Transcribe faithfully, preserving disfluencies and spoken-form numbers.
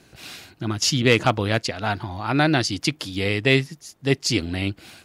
那么饲马较无遐食咱吼，啊，咱若是即期诶咧咧种呢，